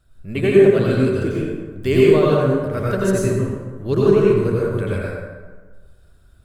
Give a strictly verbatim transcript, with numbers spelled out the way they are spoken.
நிகழ்ந்த மல்யுத்தத்தில் தேவாரனும் ரத்தன சென்னும் ஒருவரை ஒருவர் கொன்றனர்.